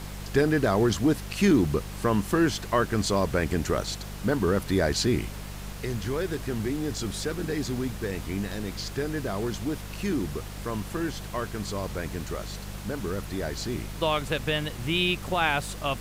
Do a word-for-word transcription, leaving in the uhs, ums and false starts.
Extended hours with Cube from First Arkansas Bank and Trust. Member F D I C. Enjoy the convenience of seven days a week banking and extended hours with Cube from First Arkansas Bank and Trust. Member F D I C. Dogs have been the class of